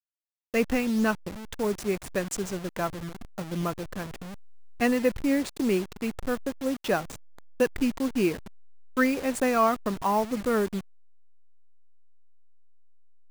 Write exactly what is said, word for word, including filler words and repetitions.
They pay nothing towards the expenses of the government of the mother country, and it appears to me to be perfectly just that people here, free as they are from all the burden